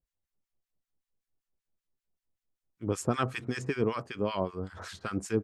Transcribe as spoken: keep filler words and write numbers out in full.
بس أنا في فتنتي دلوقتي ضاعوا، عشان سِبت